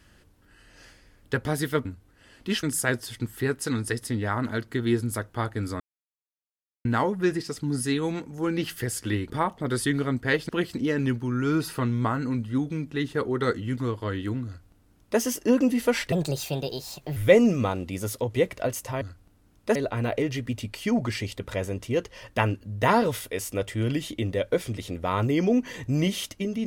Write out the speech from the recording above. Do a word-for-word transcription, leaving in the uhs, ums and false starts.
Der passive Die schon seit zwischen vierzehn und sechzehn Jahren alt gewesen, sagt Parkinson. Genau will sich das Museum wohl nicht festlegen. Partner des jüngeren Pärchens sprechen eher nebulös von Mann und Jugendlicher oder jüngerer Junge. Das ist irgendwie verständlich, finde ich. Wenn man dieses Objekt als Teil einer L G B T Q-Geschichte präsentiert, dann darf es natürlich in der öffentlichen Wahrnehmung nicht in die